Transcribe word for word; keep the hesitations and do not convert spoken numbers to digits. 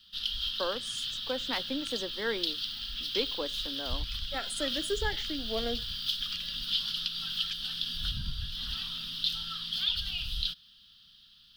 first question. I think this is a very big question, though. Yeah, so this is actually one of...